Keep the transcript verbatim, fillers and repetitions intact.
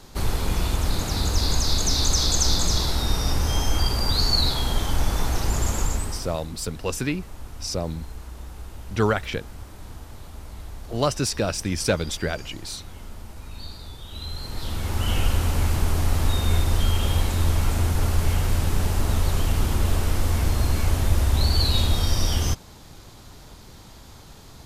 Some simplicity, some direction. Let's discuss these seven strategies.